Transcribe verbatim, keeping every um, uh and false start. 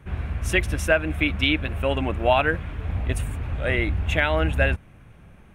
six to seven feet deep and fill them with water. It's a challenge that is